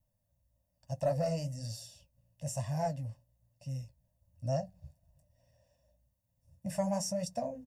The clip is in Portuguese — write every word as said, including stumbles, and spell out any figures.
através dessa rádio, que, né? Informações tão